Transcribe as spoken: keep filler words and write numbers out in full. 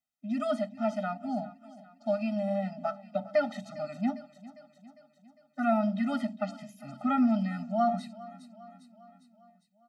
유로 잭팟이라고 거기는 막 몇백억씩 주거든요. 그럼 유로 잭팟이 됐어요. 그러면은 뭐 하고 싶어요?